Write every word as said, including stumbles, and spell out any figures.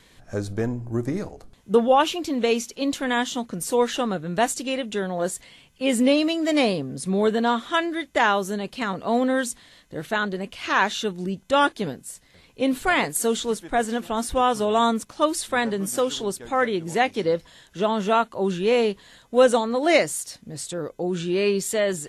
has been revealed. The Washington-based International Consortium of Investigative Journalists is naming the names more than one hundred thousand account owners. They're found in a cache of leaked documents. In France, Socialist President François Hollande's close friend and Socialist Party executive, Jean-Jacques Augier, was on the list. Mister Augier says